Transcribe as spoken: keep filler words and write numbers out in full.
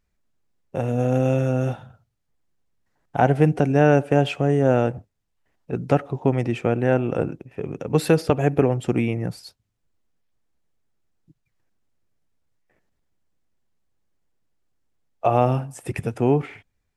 أه... عارف انت اللي هي فيها شوية الدارك كوميدي شوية اللي هي ال... ال- بص يا اسطى، بحب العنصريين يا اسطى. اه ديكتاتور.